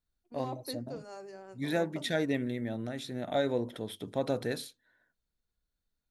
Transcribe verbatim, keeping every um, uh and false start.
Ondan Muhabbet sonra döner yani güzel bir orada. çay demleyeyim yanına. İşte Ayvalık tostu, patates.